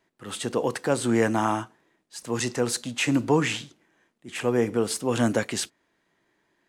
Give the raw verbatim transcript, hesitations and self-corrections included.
Prostě to odkazuje na stvořitelský čin Boží, kdy člověk byl stvořen taky